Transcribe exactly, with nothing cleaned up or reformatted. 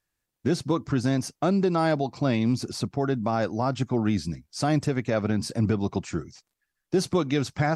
This book presents undeniable claims supported by logical reasoning, scientific evidence, and biblical truth. This book gives pastors